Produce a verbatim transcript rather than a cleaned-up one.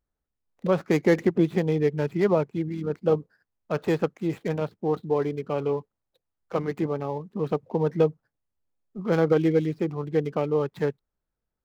बस क्रिकेट के पीछे नहीं देखना चाहिए, बाकी भी मतलब अच्छे सबकी है ना स्पोर्ट्स बॉडी निकालो, कमेटी बनाओ तो सबको मतलब है ना गली गली से ढूंढ के निकालो अच्छे